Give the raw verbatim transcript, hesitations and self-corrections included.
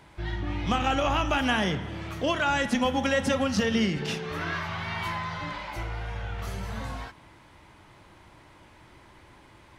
Mara lo hamba naye uright ngoba ukulethe kunjelikhi.